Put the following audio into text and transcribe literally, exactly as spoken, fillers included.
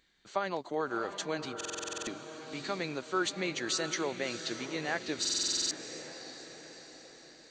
Final quarter of twenty twenty-two, becoming the first major central bank to begin active